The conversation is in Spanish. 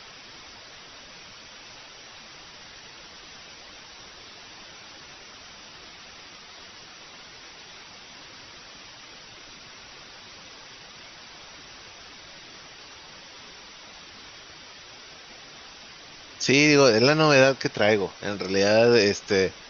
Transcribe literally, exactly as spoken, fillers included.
Sí, digo, es la novedad que traigo. En realidad, este,